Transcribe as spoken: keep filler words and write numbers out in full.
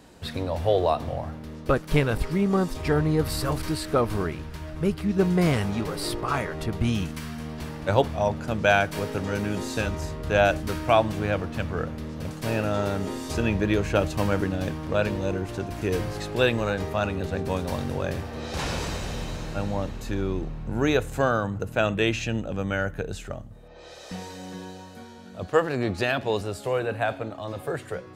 Asking a whole lot more. But can a three-month journey of self-discovery make you the man you aspire to be? I hope I'll come back with a renewed sense that the problems we have are temporary. I plan on sending video shots home every night, writing letters to the kids, explaining what I'm finding as I'm going along the way. I want to reaffirm the foundation of America is strong. A perfect example is the story that happened on the first trip.